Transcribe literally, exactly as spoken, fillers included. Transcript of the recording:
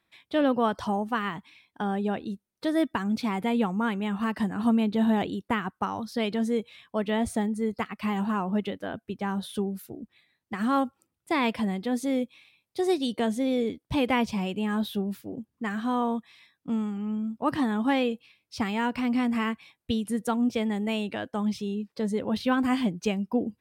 就如果头发呃有一就是绑起来在泳帽里面的话，可能后面就会有一大包，所以就是我觉得绳子打开的话我会觉得比较舒服。然后再来可能就是就是一个是佩戴起来一定要舒服，然后嗯，我可能会想要看看它鼻子中间的那一个东西，就是我希望它很坚固，